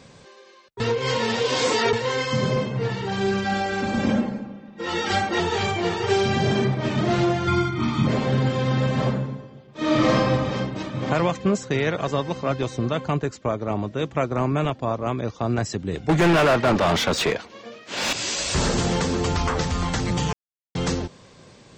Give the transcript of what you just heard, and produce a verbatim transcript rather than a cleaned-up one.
Hər vaxtınız xeyir, Azadlıq Radiosunda Kontekst proqramıdır. Proqramı mən aparıram Elxan Nəsibli. Bugün nələrdən danışacağıq?